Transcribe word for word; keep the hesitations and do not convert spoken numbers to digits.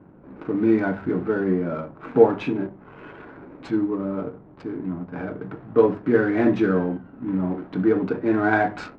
for me, I feel very uh, fortunate to, uh, to, you know, to have both Gary and Gerald, you know, to be able to interact